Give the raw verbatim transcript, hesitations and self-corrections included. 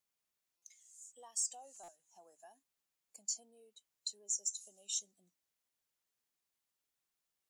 Lastovo, however, continued to resist Venetian